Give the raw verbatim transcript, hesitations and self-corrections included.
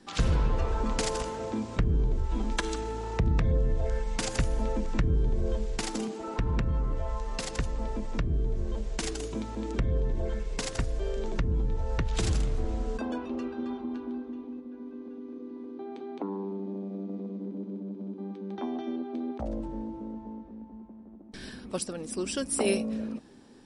Poštovani slušalci,